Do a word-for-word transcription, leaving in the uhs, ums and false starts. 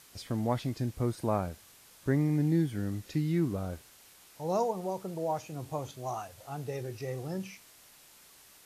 It's from Washington Post Live, bringing the newsroom to you live. Hello and welcome to Washington Post Live. I'm David J. Lynch.